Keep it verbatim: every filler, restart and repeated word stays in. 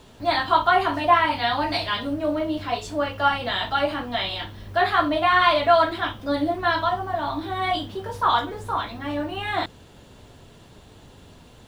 เนี่ยแล้วพอก้อยทำไม่ได้นะวันไหนร้านยุ่งๆไม่มีใครช่วยก้อยนะก้อยทำไงอ่ะก็ทำไม่ได้แล้วโดนหักเงินขึ้นมาก้อยก็มาร้องไห้อีกพี่ก็สอนไม่รู้สอนยังไงแล้วเนี่ย